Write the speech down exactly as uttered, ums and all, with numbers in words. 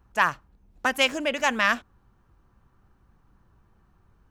จ้ะป้าเจขึ้นไปด้วยกันไหม